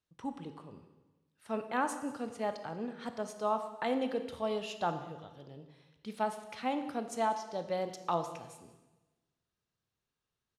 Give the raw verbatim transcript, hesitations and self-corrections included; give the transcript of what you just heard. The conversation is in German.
Publikum. Vom ersten Konzert an hat das Dorf einige treue Stammhörerinnen, die fast kein Konzert der Band auslassen.